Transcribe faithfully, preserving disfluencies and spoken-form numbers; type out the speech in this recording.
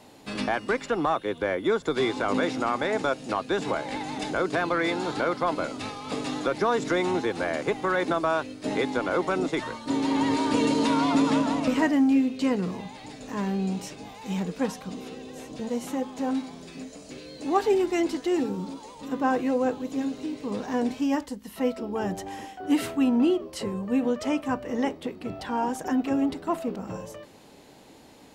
At Brixton Market, they're used to the Salvation Army, but not this way. No tambourines, no trombones. The Joy Strings in their hit parade number, It's an Open Secret. We had a new general, and he had a press conference, and they said, um, what are you going to do about your work with young people? And he uttered the fatal words, if we need to, we will take up electric guitars and go into coffee bars.